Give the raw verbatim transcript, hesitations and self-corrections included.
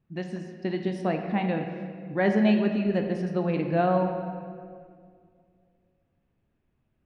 This is, did it just like kind of resonate with you that this is the way to go?